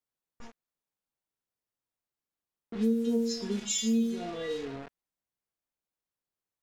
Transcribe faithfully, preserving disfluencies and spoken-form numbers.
Включи, ё-моё.